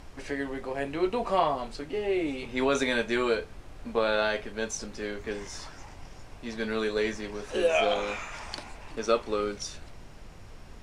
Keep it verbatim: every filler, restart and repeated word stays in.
we figured we'd go ahead and do a dual comm. So yay! He wasn't gonna do it, but I convinced him to because he's been really lazy with his yeah. uh, his uploads.